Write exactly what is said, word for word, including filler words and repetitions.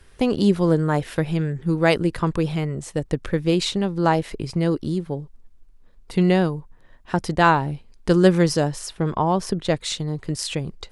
Nothing evil in life for him who rightly comprehends that the privation of life is no evil. To know how to die delivers us from all subjection and constraint.